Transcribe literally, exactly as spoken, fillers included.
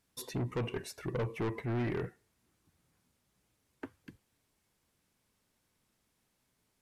team projects throughout your career?